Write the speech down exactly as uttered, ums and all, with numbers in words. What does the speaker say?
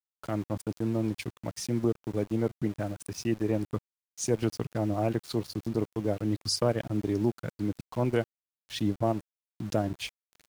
Хан Константин Ничук, Максим Бырк, Владимир Пынька, Анастасия Деренко, Серджио Цуркану, Алекс Урсу, Tudor Pugaru, Nicu Soare, Andrei Luca, Dmitri Condrea și Ivan Danci.